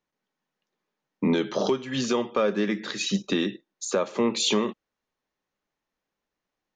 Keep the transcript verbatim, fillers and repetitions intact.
Ne produisant pas d'électricité, sa fonction